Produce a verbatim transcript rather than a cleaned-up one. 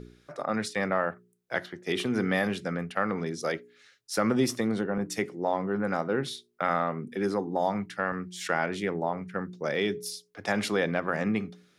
have to understand our expectations and manage them internally. Is like some of these things are going to take longer than others. Um, it is a long-term strategy, a long-term play. It's potentially a never-ending.